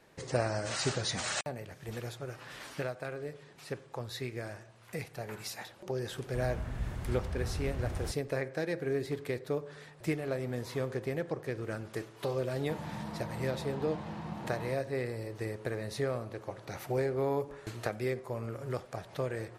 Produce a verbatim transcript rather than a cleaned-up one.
esta situación. En las primeras horas de la tarde se consiga estabilizar. Puede superar los trescientos, las trescientas hectáreas, pero quiero decir que esto tiene la dimensión que tiene porque durante todo el año se han venido haciendo tareas de, de prevención, de cortafuego, también con los pastores